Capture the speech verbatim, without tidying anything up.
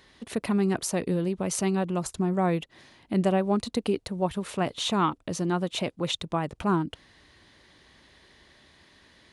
for coming up so early by saying I'd lost my road and that I wanted to get to Wattle Flat sharp, as another chap wished to buy the plant.